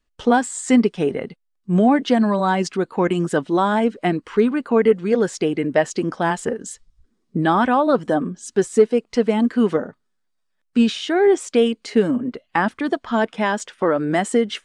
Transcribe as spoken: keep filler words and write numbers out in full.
plus syndicated, more generalized recordings of live and pre-recorded real estate investing classes, not all of them specific to Vancouver. Be sure to stay tuned after the podcast for a message